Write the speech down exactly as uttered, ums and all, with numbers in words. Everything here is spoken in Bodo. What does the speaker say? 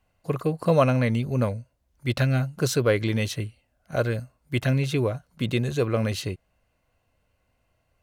नखरखौ खोमानांनायनि उनाव बिथाङा गोसो बायग्लिनायसै आरो बिथांनि जिउआ बिदिनो जोबलांनायसै।